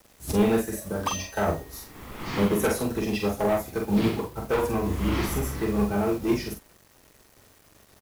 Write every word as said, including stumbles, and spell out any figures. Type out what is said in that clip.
sem a necessidade de caos. Então, esse assunto que a gente vai falar fica comigo até o final do vídeo. Se inscreva no canal e deixe o